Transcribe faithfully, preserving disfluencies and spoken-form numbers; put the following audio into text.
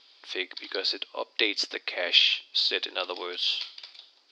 config because it updates the cache set, in other words.